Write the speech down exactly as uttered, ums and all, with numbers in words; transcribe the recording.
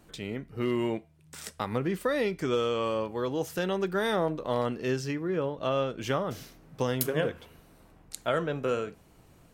team, who, I'm going to be frank, the we're a little thin on the ground on is he real? Uh, Jean playing Benedict. Yeah. I remember